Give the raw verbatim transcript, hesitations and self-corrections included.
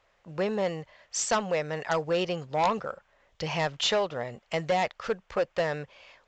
women, some women are waiting longer to have children, and that could put them